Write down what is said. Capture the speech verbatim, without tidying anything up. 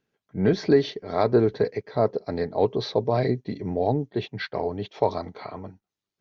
Genüsslich radelte Eckhart an den Autos vorbei, die im morgendlichen Stau nicht vorankamen.